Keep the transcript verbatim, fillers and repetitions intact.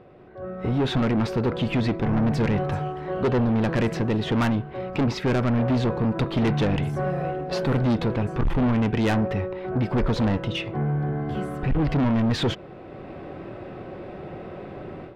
E io sono rimasto ad occhi chiusi per una mezz'oretta, godendomi la carezza delle sue mani che mi sfioravano il viso con tocchi leggeri, stordito dal profumo inebriante di quei cosmetici. Per ultimo mi ha messo su